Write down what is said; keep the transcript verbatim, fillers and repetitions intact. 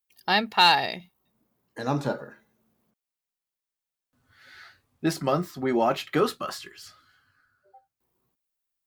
I'm Pi. And I'm Tepper. This month we watched Ghostbusters.